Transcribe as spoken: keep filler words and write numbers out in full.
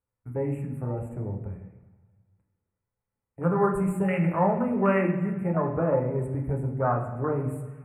motivation for us to obey. In other words, he's saying the only way you can obey is because of God's grace